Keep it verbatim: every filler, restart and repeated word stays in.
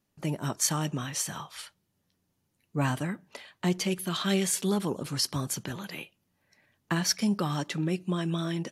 something outside myself. Rather, I take the highest level of responsibility, asking God to make my mind